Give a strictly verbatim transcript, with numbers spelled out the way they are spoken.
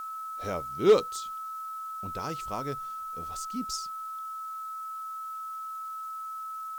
Herr Wirt! Und da ich frage, was gibt's?